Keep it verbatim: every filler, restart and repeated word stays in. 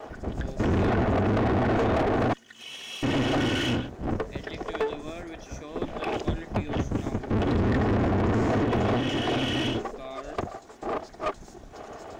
Heading to the word which shows the quality of sound. Car